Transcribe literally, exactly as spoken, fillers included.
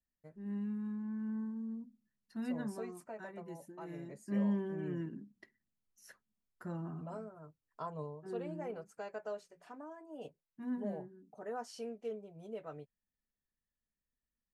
うーん。そういうそう、そういうのも使い方ありでもあるんですね。うーよ。うん。ん。そっか。まあ、あの、うそれ以外のん。使い方をして、たまに、うもう、ん。これは真剣に見ねば見